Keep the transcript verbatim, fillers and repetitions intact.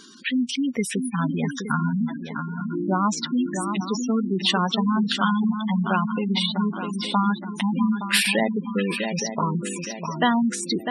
Preeti, this is Sadia Khan. Last week's episode with Shah Jahan Khan and Rafi Vishal sparked an incredible response. Thanks to